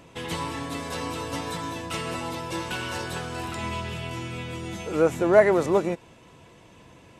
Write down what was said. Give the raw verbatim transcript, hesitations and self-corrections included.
The, the record was looking